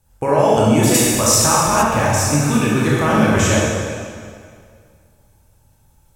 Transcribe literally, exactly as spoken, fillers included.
For all the music plus top podcasts included with your Prime membership.